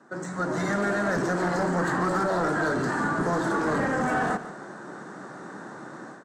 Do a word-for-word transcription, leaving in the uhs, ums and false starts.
ਵੱਜੀ ਹੈ ਮੇਰੇ ਵਿੱਚ ਮੈਨੂੰ ਪੁੱਛ ਪਤਾ ਨਹੀਂ ਲੱਗਦਾ ਜੀ।